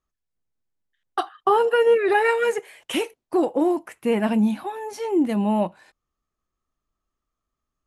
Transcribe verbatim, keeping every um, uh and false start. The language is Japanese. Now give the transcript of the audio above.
あ、ほんとに羨ましい。結構多くて、なんか日本人でも